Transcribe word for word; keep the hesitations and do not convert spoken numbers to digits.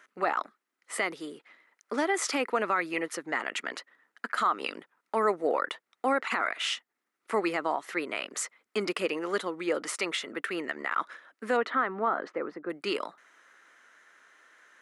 "Well," said he, "let us take one of our units of management, a commune, or a ward, or a parish, for we have all three names, indicating the little real distinction between them now, though time was there was a good deal.